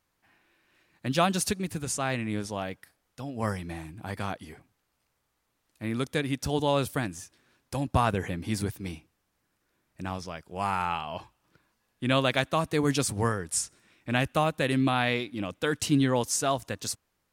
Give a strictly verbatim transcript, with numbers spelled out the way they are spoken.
And John just took me to the side and he was like, don't worry, man, I got you. And he looked at, he told all his friends, don't bother him, he's with me. And I was like, wow. You know, like I thought they were just words. And I thought that in my, you know, thirteen-year-old self that just